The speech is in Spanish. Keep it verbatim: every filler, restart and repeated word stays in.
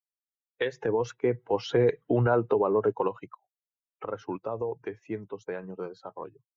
Este bosque posee un alto valor ecológico, resultado de cientos de años de desarrollo.